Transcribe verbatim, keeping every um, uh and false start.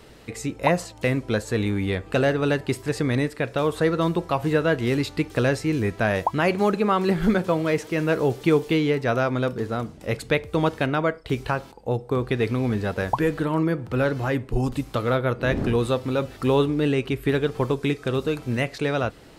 Galaxy S ten plus से ली हुई है। कलर वलर किस तरह से मैनेज करता है और सही बताऊं तो काफी ज्यादा रियलिस्टिक कलर्स ये लेता है। नाइट मोड के मामले में मैं कहूंगा इसके अंदर ओके ओके ही है, ज्यादा मतलब ऐसा एक्सपेक्ट तो मत करना, बट ठीक ठाक ओके ओके देखने को मिल जाता है। बैकग्राउंड में ब्लर भाई बहुत ही तगड़ा करता है, क्लोजअप मतलब क्लोज में लेके फिर अगर फोटो क्लिक करो तो एक नेक्स्ट लेवल आता है।